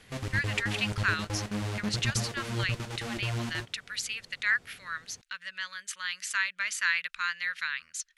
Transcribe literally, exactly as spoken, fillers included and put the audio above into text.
Through the drifting clouds, there was just enough light to enable them to perceive the dark forms of the melons lying side by side upon their vines.